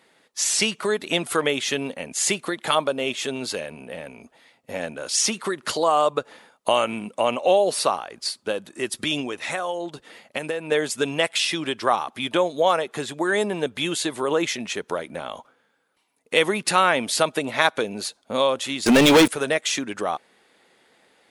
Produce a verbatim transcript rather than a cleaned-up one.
secret information and secret combinations and and and a secret club on on all sides, that it's being withheld, and then there's the next shoe to drop. You don't want it because we're in an abusive relationship right now. Every time something happens, oh, geez, and then you wait for the next shoe to drop.